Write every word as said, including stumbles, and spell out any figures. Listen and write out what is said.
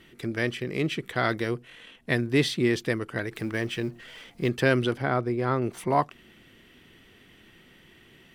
Convention in Chicago and this year's Democratic Convention in terms of how the young flocked